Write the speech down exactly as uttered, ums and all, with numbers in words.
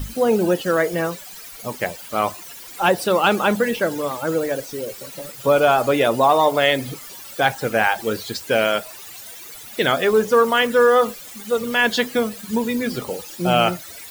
playing The Witcher right now. Okay, well, I so I'm I'm pretty sure I'm wrong. I really got to see it at some point. But uh, but yeah, La La Land. Back to that was just uh, you know, it was a reminder of the magic of movie musicals. Mm-hmm. Uh,